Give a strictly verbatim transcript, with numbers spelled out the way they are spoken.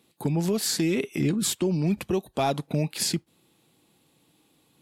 como você, eu estou muito preocupado com o que se